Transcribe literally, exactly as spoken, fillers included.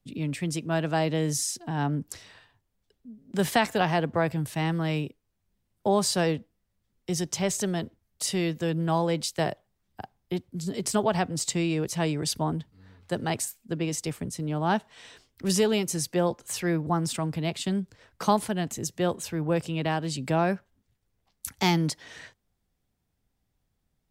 your intrinsic motivators. Um, the fact that I had a broken family also is a testament to the knowledge that it, it's not what happens to you, it's how you respond mm. that makes the biggest difference in your life. Resilience is built through one strong connection. Confidence is built through working it out as you go. And